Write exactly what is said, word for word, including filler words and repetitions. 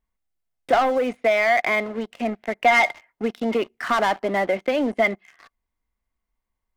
it's always there, and we can forget, we can get caught up in other things. And